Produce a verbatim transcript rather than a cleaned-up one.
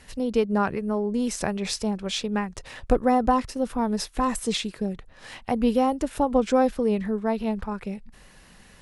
Daphne did not in the least understand what she meant, but ran back to the farm as fast as she could, and began to fumble joyfully in her right-hand pocket.